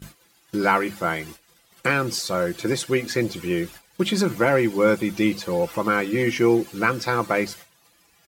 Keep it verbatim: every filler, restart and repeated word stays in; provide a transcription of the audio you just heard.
Larry Fane. And so to this week's interview, which is a very worthy detour from our usual Lantau-based